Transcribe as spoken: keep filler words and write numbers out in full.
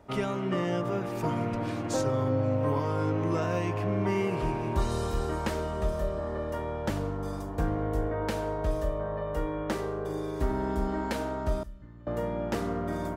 You'll never find someone like me.